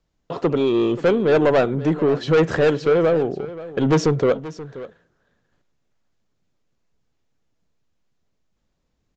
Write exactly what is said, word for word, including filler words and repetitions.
اخطب الفيلم، يلا بقى نديكوا شوية خيال شوية بقى والبسوا انتوا بقى.